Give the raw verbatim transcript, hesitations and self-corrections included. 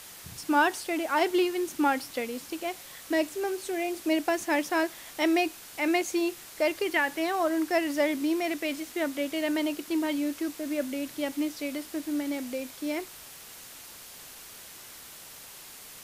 Smart study, I believe in smart studies, ठीक है। Maximum students मेरे पास हर साल M A M S C करके जाते हैं और उनका रिज़ल्ट भी मेरे पेजेस पे अपडेटेड है। मैंने कितनी बार यूट्यूब पे भी अपडेट किया, अपने स्टेटस पे भी मैंने अपडेट किया है।